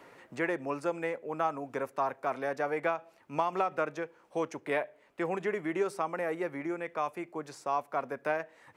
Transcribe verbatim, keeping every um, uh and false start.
ਜਿਹੜੇ ਮੁਲਜ਼ਮ ਨੇ ਉਹਨਾਂ ਨੂੰ गिरफ्तार कर लिया जाएगा। मामला दर्ज हो चुका है। तो हुण जिहड़ी वीडियो सामने आई है, वीडियो ने काफ़ी कुछ साफ कर दिता है।